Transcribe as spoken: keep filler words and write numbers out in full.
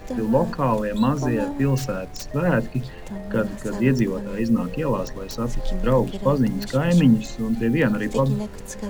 lokālie mazie pilsētas svētki, kad, kad iedzīvotāji iznāk ielās, lai satiktu draugus, paziņas, kaimiņus, un pie viena arī